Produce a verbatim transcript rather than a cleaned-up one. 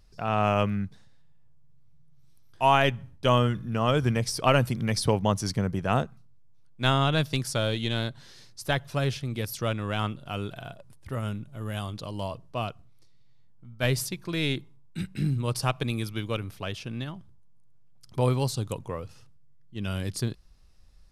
Um, I don't know the next. I don't think the next twelve months is going to be that. No, I don't think so. You know, stagflation gets thrown around, uh, thrown around a lot, but basically, what's happening is we've got inflation now, but we've also got growth. You know, it's a,